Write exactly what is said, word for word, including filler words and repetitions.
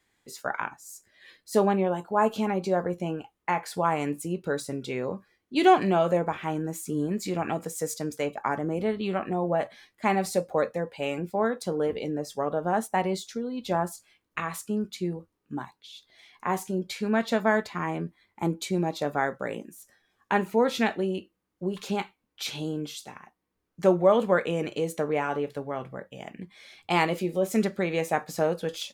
for us. So when you're like, why can't I do everything X, Y, and Z person do? You don't know they're behind the scenes. You don't know the systems they've automated. You don't know what kind of support they're paying for to live in this world of us. That is truly just asking too much, asking too much of our time and too much of our brains. Unfortunately, we can't change that. The world we're in is the reality of the world we're in. And if you've listened to previous episodes, which